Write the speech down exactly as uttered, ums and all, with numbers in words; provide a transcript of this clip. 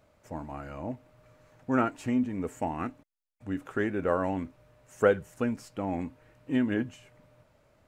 Form I O. We're not changing the font. We've created our own Fred Flintstone image.